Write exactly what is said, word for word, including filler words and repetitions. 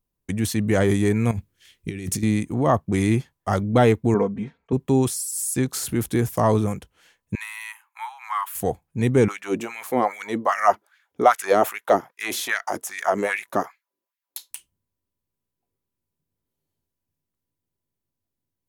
péjú síbi ayẹyẹ náà. Ìrètí wà pé àgbá epo rọ̀bì tó tó six hundred fifty thousand ni wọ́n ó máa fọ̀ níbẹ̀ lójoojúmọ́ fún àwọn oníbàárà láti Áfíríkà, Asia àti Amẹ́ríkà.